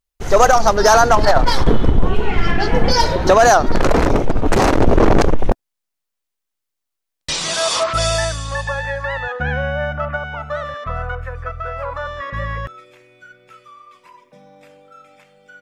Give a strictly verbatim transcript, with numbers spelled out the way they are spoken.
Coba dong sambil jalan dong, Del. Coba, Del.